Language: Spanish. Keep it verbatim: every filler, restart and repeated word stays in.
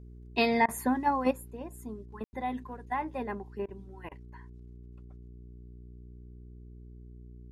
En la zona oeste se encuentra el Cordal de la Mujer Muerta.